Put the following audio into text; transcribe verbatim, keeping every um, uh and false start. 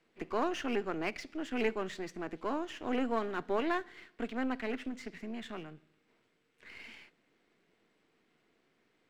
ο λίγο έξυπνος, ο λίγο συναισθηματικός, ο λίγο απ' όλα, προκειμένου να καλύψουμε τις επιθυμίες όλων.